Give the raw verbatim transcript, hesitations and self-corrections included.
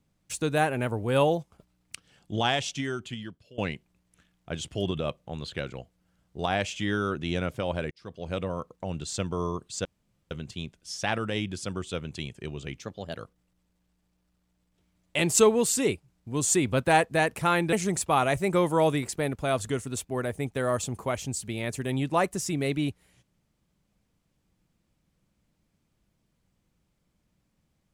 understood that. I never will. Last year, to your point, I just pulled it up on the schedule. Last year, the N F L had a triple header on December seventeenth. Saturday, December seventeenth. It was a triple header. And so we'll see. We'll see. But that, that kind of interesting spot, I think overall the expanded playoffs is good for the sport. I think there are some questions to be answered. And you'd like to see maybe